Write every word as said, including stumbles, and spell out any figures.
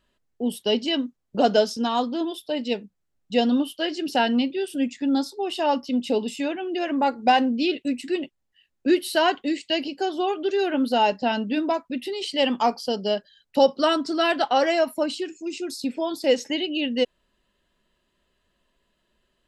Ustacım, gadasını aldığım ustacım. Canım ustacım, sen ne diyorsun? Üç gün nasıl boşaltayım? Çalışıyorum diyorum. Bak ben değil üç gün, üç saat üç dakika zor duruyorum zaten. Dün bak bütün işlerim aksadı. Toplantılarda araya faşır fuşur sifon sesleri girdi.